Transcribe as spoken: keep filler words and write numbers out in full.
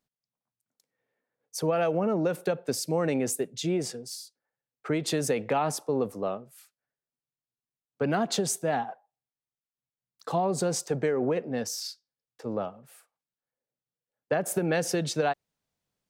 So what I want to lift up this morning is that Jesus preaches a gospel of love, but not just that, calls us to bear witness to love. That's the message that I